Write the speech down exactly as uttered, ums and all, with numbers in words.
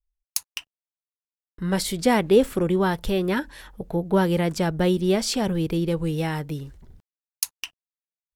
Mashujaa Day bũrũri wa Kenya ũkũngũagĩra njamba iria ciarũĩrĩire wĩyathi.